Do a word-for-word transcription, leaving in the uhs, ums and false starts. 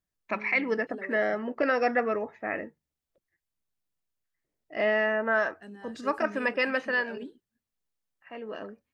طب حلو ده، طب احنا حلاوتها. ممكن اجرب اروح فعلا. آه، انا انا كنت شايفة بفكر ان في هي مكان مكان حلو مثلا. قوي. حلو قوي.